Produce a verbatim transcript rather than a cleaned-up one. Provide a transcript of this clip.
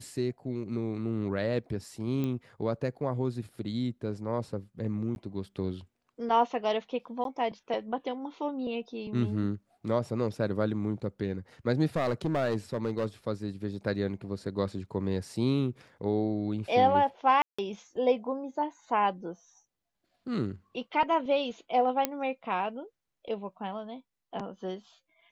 ser com no, num wrap assim, ou até com arroz e fritas. Nossa, é muito gostoso. Nossa, agora eu fiquei com vontade, até bateu uma fominha aqui em mim. Uhum. Nossa, não, sério, vale muito a pena. Mas me fala, que mais sua mãe gosta de fazer de vegetariano que você gosta de comer assim? Ou, enfim. Ela faz legumes assados. Hum. E cada vez ela vai no mercado, eu vou com ela, né? Às vezes.